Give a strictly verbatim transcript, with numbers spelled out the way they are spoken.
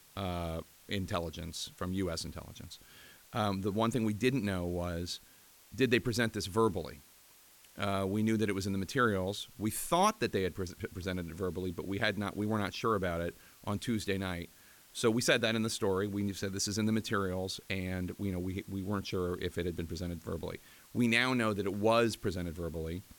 uh, intelligence, from U S intelligence. Um, the one thing we didn't know was, did they present this verbally? Uh, we knew that it was in the materials. We thought that they had pre- presented it verbally, but we had not. We were not sure about it on Tuesday night. So we said that in the story. We said this is in the materials, and you know we we weren't sure if it had been presented verbally. We now know that it was presented verbally,